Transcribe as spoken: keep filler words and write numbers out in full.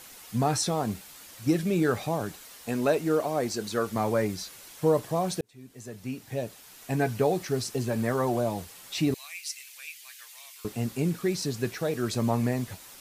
My son, give me your heart, and let your eyes observe my ways. For a prostitute is a deep pit, an adulteress is a narrow well. She lies in wait like a robber, and increases the traitors among mankind.